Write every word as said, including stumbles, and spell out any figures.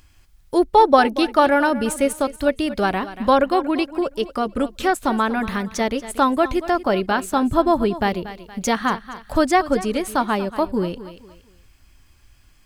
ଉପବର୍ଗୀକରଣ ବିଶେଷତ୍ଵଟି ଦ୍ୱାରା ବର୍ଗଗୁଡ଼ିକୁ ଏକ ବୃକ୍ଷ ସମାନ ଢାଞ୍ଚାରେ ସଂଗଠିତ କରିବା ସମ୍ଭବ ହୋଇପାରେ, ଯାହା ଖୋଜାଖୋଜିରେ ସହାୟକ ହୁଏ ।